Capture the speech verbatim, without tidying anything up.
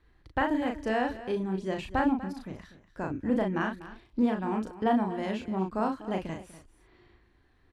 Pas de réacteur et il n'envisage pas d'en construire, comme le Danemark, l'Irlande, la Norvège ou encore la Grèce.